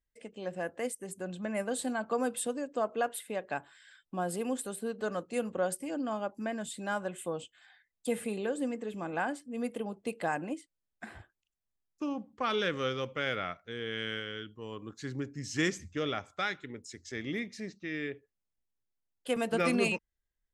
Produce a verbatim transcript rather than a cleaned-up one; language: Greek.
και τηλεθεατές, είστε συντονισμένοι εδώ σε ένα ακόμα επεισόδιο του Απλά Ψηφιακά. Μαζί μου στο στούντιο των Νοτίων Προαστίων ο αγαπημένος συνάδελφος και φίλος Δημήτρης Μαλάς. Δημήτρη μου, τι κάνεις? Το παλεύω εδώ πέρα. Ε, λοιπόν, ξέρεις, με τη ζέστη και όλα αυτά και με τις εξελίξεις και... Και με το ότι είναι